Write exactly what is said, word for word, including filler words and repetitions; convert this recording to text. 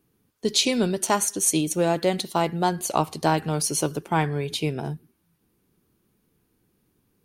The tumor metastases were identified months after diagnosis of the primary tumor.